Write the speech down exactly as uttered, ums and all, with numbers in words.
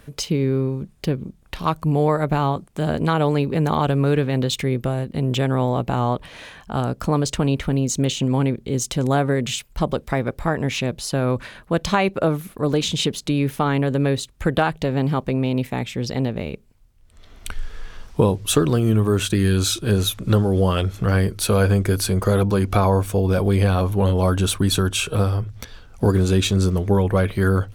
to to talk more about the not only in the automotive industry, but in general about uh, Columbus twenty twenty's mission one is to leverage public-private partnerships. So what type of relationships do you find are the most productive in helping manufacturers innovate? Well, certainly university is is number one, right? So I think it's incredibly powerful that we have one of the largest research uh, organizations in the world right here